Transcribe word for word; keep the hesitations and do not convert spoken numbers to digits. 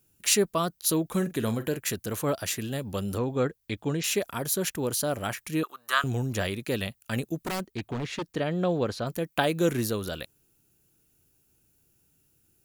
एकशें पांच चौखण किलोमीटर क्षेत्रफळ आशिल्लें बंधवगड एकुणीसशें आडसश्ट वर्सा राश्ट्रीय उद्यान म्हूण जाहीर केलें आनी उपरांत एकुणीसशें त्र्याण्णव वर्सा तें टायगर रिझर्व्ह जालें.